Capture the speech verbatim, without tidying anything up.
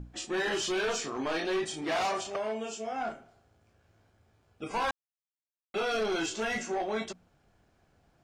experience this or may need some guidance along this line. The first thing to do is teach what we